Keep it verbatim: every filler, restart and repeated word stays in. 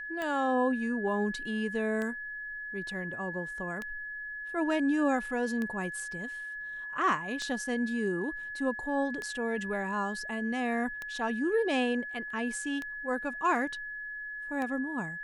"No, you won't either," returned Oglethorpe, "for when you are frozen quite stiff, I shall send you to a cold storage warehouse, and there shall you remain an icy work of art forevermore."